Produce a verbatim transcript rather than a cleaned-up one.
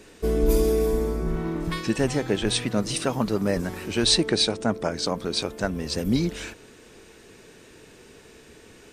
C'est-à-dire que je suis dans différents domaines. Je sais que certains, par exemple, certains de mes amis